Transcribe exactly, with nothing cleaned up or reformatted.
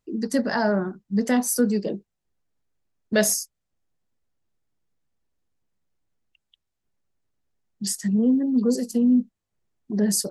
بتبقى بتاع استوديو كده بس. مستنيين منه جزء تاني؟ ده